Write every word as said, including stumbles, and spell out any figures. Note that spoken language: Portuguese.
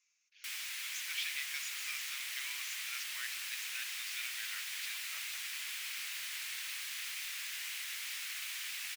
Eu cheguei com a sensação que o transporte da cidade funciona melhor que o de lá.